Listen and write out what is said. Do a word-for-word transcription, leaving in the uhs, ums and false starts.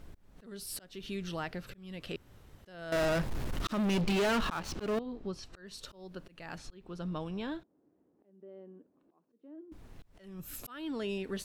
there was such a huge lack of communication. The Hamidiya hospital was first told that the gas leak was ammonia, and then oxygen, and finally